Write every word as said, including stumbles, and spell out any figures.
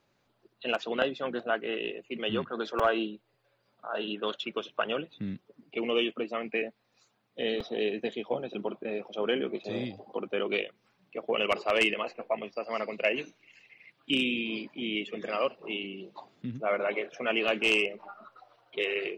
en la segunda división, que es la que firmé mm. yo, creo que solo hay, hay dos chicos españoles, mm. que uno de ellos precisamente es, es de Gijón, es el portero, José Aurelio, que es sí. el portero que, que juega en el Barça B y demás, que jugamos esta semana contra ellos, y, y su entrenador. Y mm. la verdad que es una liga que, que